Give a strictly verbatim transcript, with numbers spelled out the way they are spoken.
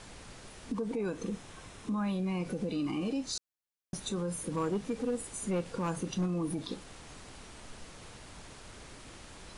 Dobro jutro, moje ime je Katarina Erić, ću vas voditi kroz svet klasične muzike.